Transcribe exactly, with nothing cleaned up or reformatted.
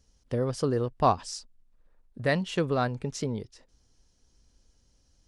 There was a little pause. Then Chauvelin continued.